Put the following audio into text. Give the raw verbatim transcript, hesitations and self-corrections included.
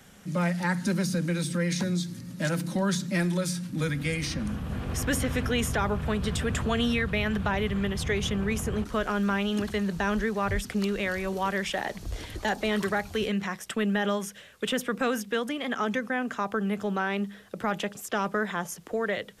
by activist administrations and, of course, endless litigation. Specifically, Stauber pointed to a twenty-year ban the Biden administration recently put on mining within the Boundary Waters Canoe Area watershed. That ban directly impacts Twin Metals, which has proposed building an underground copper nickel mine, a project Stauber has supported.